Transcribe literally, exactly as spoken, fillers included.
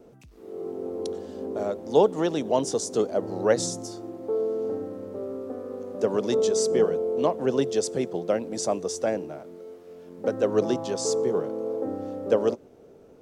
Uh, Lord really wants us to arrest the religious spirit. Not religious people, don't misunderstand that. But the religious spirit. The re-